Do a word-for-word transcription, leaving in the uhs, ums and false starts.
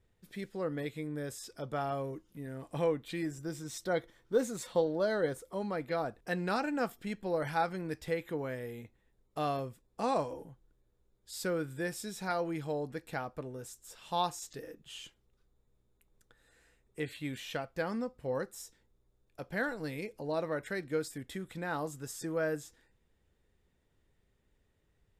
People are making this about, you know, oh geez, this is stuck. This is hilarious. Oh my God. And not enough people are having the takeaway of, oh, so this is how we hold the capitalists hostage. If you shut down the ports, apparently a lot of our trade goes through two canals, the Suez